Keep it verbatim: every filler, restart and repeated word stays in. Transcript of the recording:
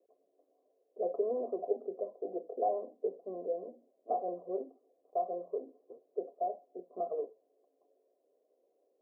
La commune regroupe les quartiers de Klein-Effingen, Marenholz, Pfaffenholz, Stettfast et Smarlow.